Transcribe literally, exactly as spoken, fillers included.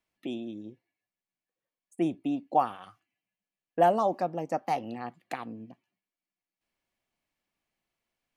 ปีสี่ปีกว่าแล้วเรากำลังจะแต่งงานกัน